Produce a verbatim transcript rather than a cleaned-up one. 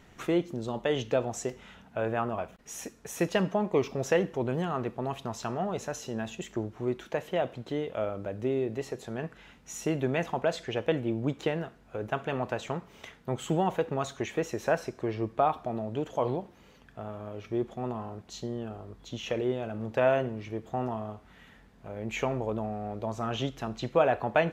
et qui nous empêchent d'avancer euh, vers nos rêves. Septième point que je conseille pour devenir indépendant financièrement, et ça c'est une astuce que vous pouvez tout à fait appliquer euh, bah, dès, dès cette semaine, c'est de mettre en place ce que j'appelle des week-ends euh, d'implémentation. Donc souvent en fait moi ce que je fais c'est ça, c'est que je pars pendant deux trois jours. Euh, je vais prendre un petit, un petit chalet à la montagne, ou je vais prendre euh, une chambre dans, dans un gîte un petit peu à la campagne.